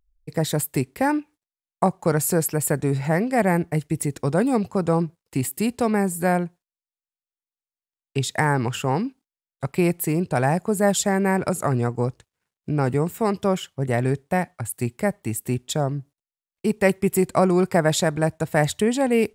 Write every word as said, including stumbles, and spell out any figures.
a stickem, akkor a szőszleszedő hengeren egy picit oda nyomkodom, tisztítom ezzel, és elmosom a két szín találkozásánál az anyagot. Nagyon fontos, hogy előtte a sticket tisztítsam. Itt egy picit alul kevesebb lett a festőzselé,